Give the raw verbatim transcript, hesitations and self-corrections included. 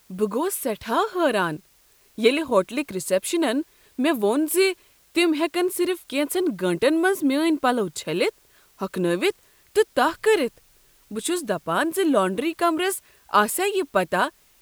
بہٕ گوس سیٹھاہ حٲران ییٚلہ ہوٹلٕکۍ رسپشنن مےٚ ووٚن ز تم ہیکن صرف کینژن گٲنٹن منٛز میٲنۍ پلو چھٔلتھ، ہۄکھنٲوتھ تہٕ تہہ کٔرتھ۔ بہٕ چھس دپان ز لانڈری کمرس آسیا یہ پتہ۔